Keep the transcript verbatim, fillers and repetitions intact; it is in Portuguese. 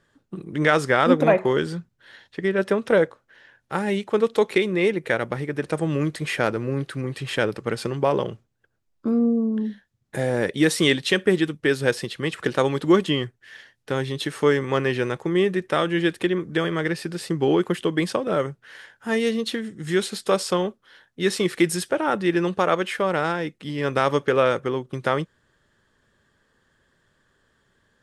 Engasgado, Um alguma treco. coisa. Cheguei ele a ter um treco. Aí, quando eu toquei nele, cara, a barriga dele tava muito inchada, muito, muito inchada, tá parecendo um balão. Hum, É, e assim, ele tinha perdido peso recentemente porque ele tava muito gordinho. Então a gente foi manejando a comida e tal, de um jeito que ele deu uma emagrecida assim boa e continuou bem saudável. Aí a gente viu essa situação e assim, fiquei desesperado. E ele não parava de chorar e, e andava pela, pelo quintal